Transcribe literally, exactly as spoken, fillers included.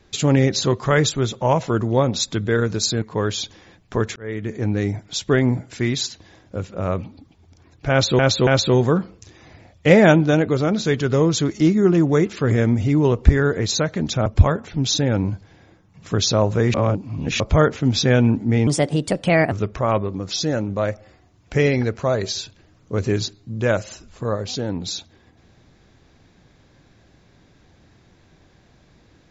twenty-eight, so Christ was offered once to bear the sin, of course, portrayed in the spring feast of uh, Passover. And then it goes on to say, to those who eagerly wait for him, he will appear a second time apart from sin for salvation. Apart from sin means that he took care of the problem of sin by paying the price with his death for our sins.